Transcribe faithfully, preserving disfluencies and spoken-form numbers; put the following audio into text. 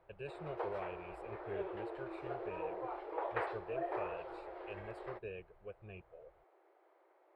Additional varieties include Mister Chew Big, Mister Big Fudge, and Mister Big with Maple.